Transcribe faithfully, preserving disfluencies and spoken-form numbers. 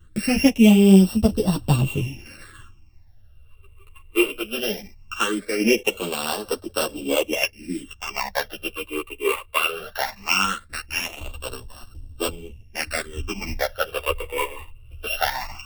Sakit yang seperti apa sih? Ya begini, Halika ini terkenal ketika dia diadili angkatan tujuh tujuh tujuh delapan karena nakal. Dan nakalnya itu melibatkan tokoh-tokoh besar.